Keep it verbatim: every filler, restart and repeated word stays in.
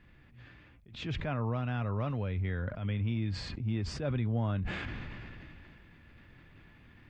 It's just kind of run out of runway here. I mean, he's he is seventy-one.